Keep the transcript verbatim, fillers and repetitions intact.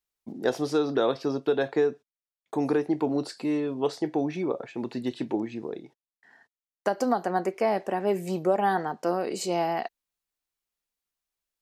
já jsem se dále chtěl zeptat, jaké konkrétní pomůcky vlastně používáš, nebo ty děti používají. Tato matematika je právě výborná na to, že